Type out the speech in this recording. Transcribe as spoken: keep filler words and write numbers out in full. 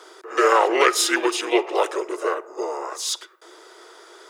Now let's see what you look like under that mask.